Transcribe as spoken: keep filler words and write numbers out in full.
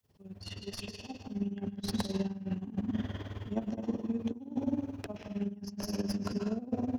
Если папа меня постоянно, я букву иду, папа меня ставит в ГО,